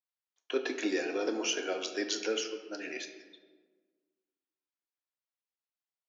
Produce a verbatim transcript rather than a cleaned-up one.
tot i que li agrada mossegar els dits dels submarinistes.